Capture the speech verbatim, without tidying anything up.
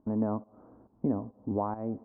want to know, you know, why